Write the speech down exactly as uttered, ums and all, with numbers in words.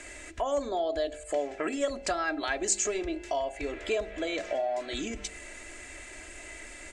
All know that for real-time live streaming of your gameplay on YouTube.